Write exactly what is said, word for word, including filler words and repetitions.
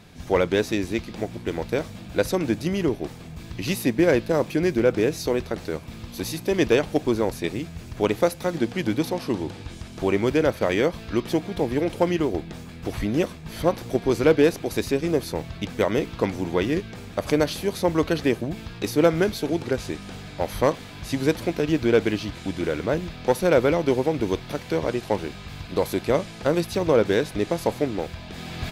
Pour l'A B S et les équipements complémentaires, la somme de dix mille euros. J C B a été un pionnier de l'A B S sur les tracteurs. Ce système est d'ailleurs proposé en série pour les fast track de plus de deux cents chevaux. Pour les modèles inférieurs, l'option coûte environ trois mille euros. Pour finir, Feint propose l'A B S pour ses séries neuf cents. Il permet, comme vous le voyez, un freinage sûr sans blocage des roues, et cela même sur route glacée. Enfin, si vous êtes frontalier de la Belgique ou de l'Allemagne, pensez à la valeur de revente de votre tracteur à l'étranger. Dans ce cas, investir dans l'A B S n'est pas sans fondement.